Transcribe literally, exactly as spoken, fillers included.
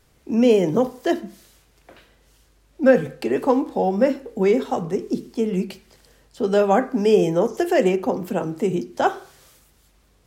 Menåtte. Mørkere kom på meg, og jeg hadde ikke lykt, så det ble menåtte før jeg kom fram til hytta.